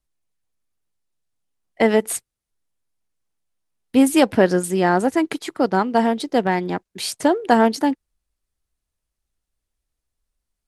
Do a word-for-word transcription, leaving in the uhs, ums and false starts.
Evet, biz yaparız ya. Zaten küçük odam daha önce de ben yapmıştım. Daha önceden